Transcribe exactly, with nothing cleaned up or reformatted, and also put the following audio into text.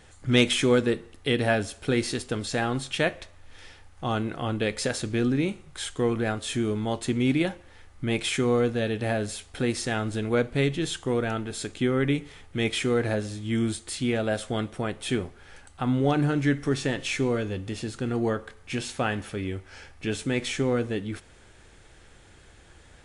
Make sure that it has Play System Sounds checked on, on the accessibility. Scroll down to Multimedia. Make sure that it has Play Sounds in Web Pages. Scroll down to Security. Make sure it has used T L S one point two. I'm one hundred percent sure that this is going to work just fine for you. Just make sure that you